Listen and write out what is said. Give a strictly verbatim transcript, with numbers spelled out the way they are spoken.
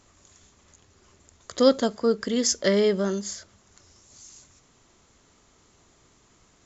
кто такой крис эванс